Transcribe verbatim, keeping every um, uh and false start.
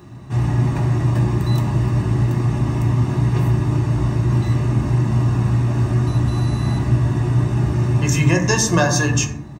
If you get this message,